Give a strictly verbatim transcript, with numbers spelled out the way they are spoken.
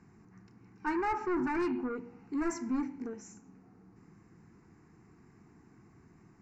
I now feel very good. Let's breathe plus.